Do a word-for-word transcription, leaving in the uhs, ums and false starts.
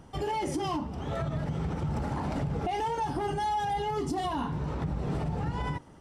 Ingreso en una jornada de lucha.